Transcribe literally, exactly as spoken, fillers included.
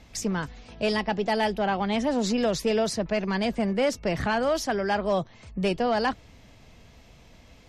En la capital altoaragonesa, eso sí, los cielos permanecen despejados a lo largo de toda la